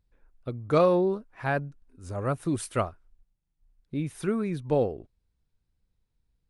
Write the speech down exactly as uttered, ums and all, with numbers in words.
A goal had Zarathustra. He threw his ball.